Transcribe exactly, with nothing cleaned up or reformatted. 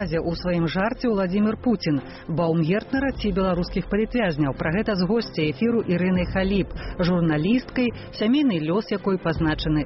У сваім жарце Владзімір Пуцін. Баумгертнера ці беларускіх палітвязняў. Пра гэта з госця эфіру Ірынай Халіп, журналісткай, сямейны лёс якой пазначаны